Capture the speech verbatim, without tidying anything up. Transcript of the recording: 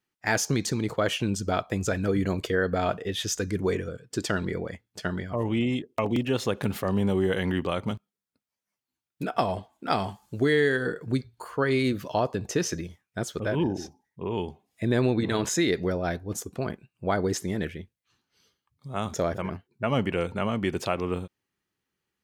asking me too many questions about things I know you don't care about. It's just a good way to to turn me away, turn me off. Are we are we just like confirming that we are angry black men? No, no. We're we crave authenticity. That's what that Ooh. is. Oh. And then when we Ooh. don't see it, we're like, what's the point? Why waste the energy? Wow. So I that, might, that might be the that might be the title of the